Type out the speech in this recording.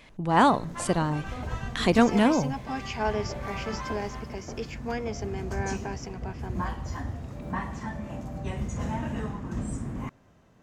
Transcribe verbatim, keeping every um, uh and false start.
"Well," said I, "I don't Every know." Singapore child is precious to us because each one is a member of our Singapore family.